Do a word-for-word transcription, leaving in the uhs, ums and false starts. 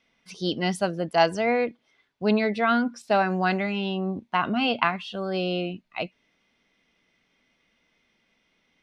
heatness of the desert when you're drunk. So I'm wondering that might actually, I